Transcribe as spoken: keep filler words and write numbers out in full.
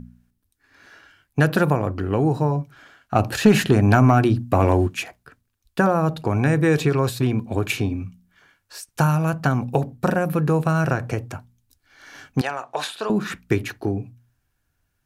Netrvalo dlouho a přišli na malý palouček. Telátko nevěřilo svým očím. Stála tam opravdová raketa. Měla ostrou špičku